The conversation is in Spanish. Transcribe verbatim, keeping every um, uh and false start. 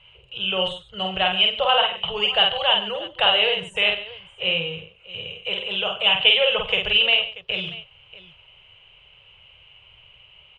los nombramientos a la judicatura nunca deben ser eh, eh, el, el, el, aquellos en los que prime el